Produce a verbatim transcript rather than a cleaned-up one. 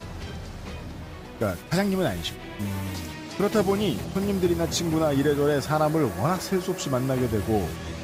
그러니까 사장님은 아니시고. 음. 그렇다 보니 손님들이나 친구나 이래저래 사람을 워낙 셀 수 없이 만나게 되고